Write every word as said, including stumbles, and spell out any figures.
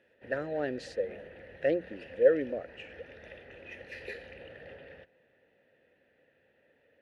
Now I'm saying thank you very much.